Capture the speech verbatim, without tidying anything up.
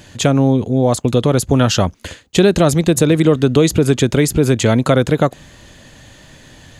Ceanu, o ascultătoare, spune așa: ce le transmiteți elevilor de doisprezece treisprezece ani care trec acum